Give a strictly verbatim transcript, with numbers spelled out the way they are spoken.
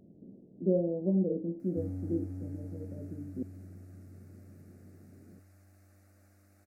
the one that you can see the flakes and the whole body.